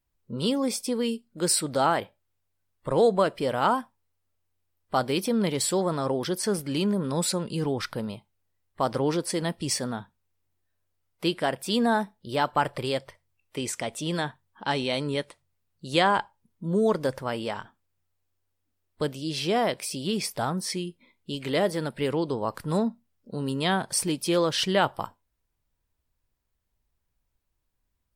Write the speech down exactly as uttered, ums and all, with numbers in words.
«Милостивый государь! Проба пера!» Под этим нарисована рожица с длинным носом и рожками. Под рожицей написано: «Ты картина, я портрет. Ты скотина, а я нет. Я морда твоя». Подъезжая к сией станции и глядя на природу в окно, у меня слетела шляпа.